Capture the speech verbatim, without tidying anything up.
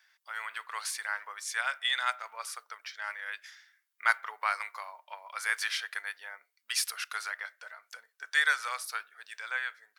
ami mondjuk rossz irányba viszi el. Én általában azt szoktam csinálni, hogy megpróbálunk a, a, az edzéseken egy ilyen biztos közeget teremteni. Tehát érezze azt, hogy, hogy ide lejövünk,